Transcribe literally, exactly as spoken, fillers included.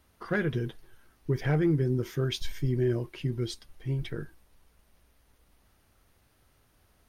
Credited with having been the first female Cubist painter.